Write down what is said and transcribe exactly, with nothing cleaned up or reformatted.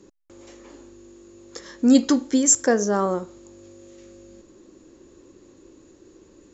не тупи сказала